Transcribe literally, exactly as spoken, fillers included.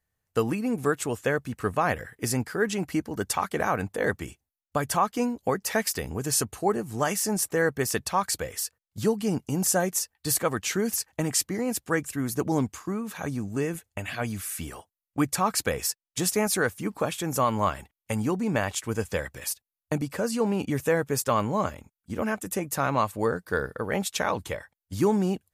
the leading virtual therapy provider is encouraging people to talk it out in therapy. By talking or texting with a supportive, licensed therapist at Talkspace, you'll gain insights, discover truths, and experience breakthroughs that will improve how you live and how you feel. With Talkspace, just answer a few questions online, and you'll be matched with a therapist. And because you'll meet your therapist online, you don't have to take time off work or arrange childcare. You'll meet